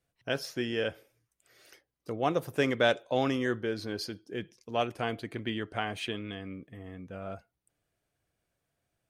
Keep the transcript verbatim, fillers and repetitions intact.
That's the uh, the wonderful thing about owning your business. It, it a lot of times it can be your passion, and and uh,